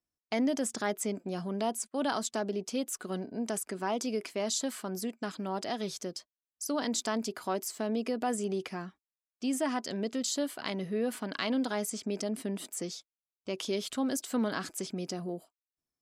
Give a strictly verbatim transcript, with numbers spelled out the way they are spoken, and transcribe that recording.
Ende des dreizehnten Jahrhunderts wurde aus Stabilitätsgründen das gewaltige Querschiff von Süd nach Nord errichtet. So entstand die kreuzförmige Basilika. Diese hat im Mittelschiff eine Höhe von einunddreißig Komma fünfzig Metern. Der Kirchturm ist fünfundachtzig Meter hoch.